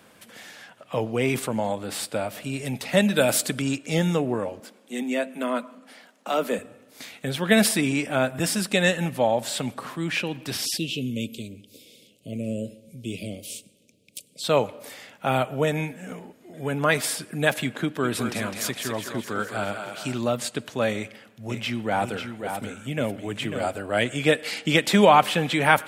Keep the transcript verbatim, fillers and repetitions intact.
away from all this stuff. He intended us to be in the world, and yet not of it. And as we're going to see, uh, this is going to involve some crucial decision-making on our behalf. So, uh, when when my nephew Cooper is in town, six-year-old Cooper, uh, he loves to play Would You Rather with me. You know Would You Rather, right? You get you get two options. You have